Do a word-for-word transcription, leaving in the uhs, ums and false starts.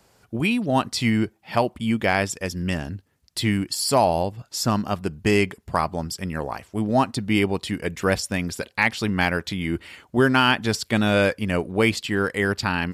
We want to help you guys as men to solve some of the big problems in your life. We want to be able to address things that actually matter to you. We're not just going to, you know, waste your airtime